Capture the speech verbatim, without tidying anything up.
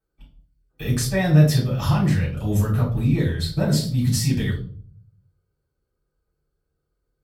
Expand that to one hundred over a couple of years, then it's, you can see a bigger